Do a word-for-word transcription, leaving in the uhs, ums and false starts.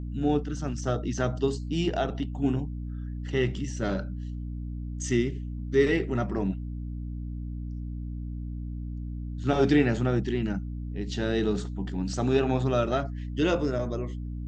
Moltres, Ansap- y Zapdos y Articuno G X, ah, sí, de una promo. Es una vitrina, es una vitrina hecha de los Pokémon. Está muy hermoso, la verdad. Yo le voy a poner más valor.